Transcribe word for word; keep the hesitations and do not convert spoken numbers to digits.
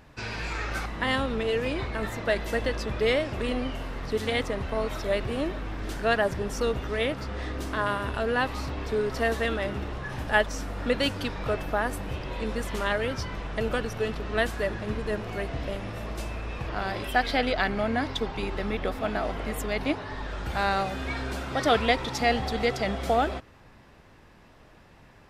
I am Mary. I'm super excited today, being Juliet and Paul's wedding. God has been so great. Uh, I would love to tell them and that may they keep God first in this marriage, and God is going to bless them and do them great things. Uh, it's actually an honor to be the maid of honor of this wedding. Uh, what I would like to tell Juliet and Paul